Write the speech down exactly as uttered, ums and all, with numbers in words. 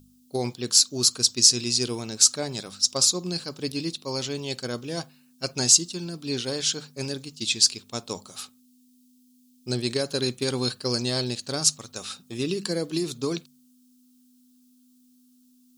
Комплекс узкоспециализированных сканеров, способных определить положение корабля относительно ближайших энергетических потоков. Навигаторы первых колониальных транспортов вели корабли вдоль